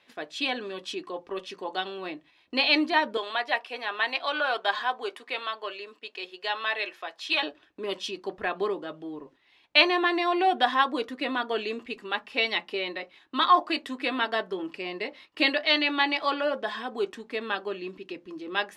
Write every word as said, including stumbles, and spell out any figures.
fachiel mia ochiko prochiko gang'wen. Ne en jadhong' ma ja Kenya mane oloyo dhahabu e tuke mag Olympic e higa mar elfu achiel mia ochiko praboro gaboro. En ema ne oloyo dhahabu e tuke mag Olympic ma Kenya kende, ma ok e tuke mag adhong' kende, kendo en ema ne oloyo dhahabu e tuke mag Olympic e pinje mag